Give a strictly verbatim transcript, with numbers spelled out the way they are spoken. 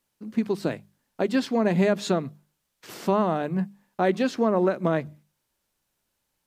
people say, I just want to have some fun. I just want to let my